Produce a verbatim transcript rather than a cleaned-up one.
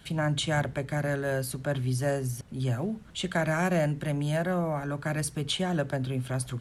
financiar pe care îl supervizez eu și care are în premieră o alocare specială pentru infrastructură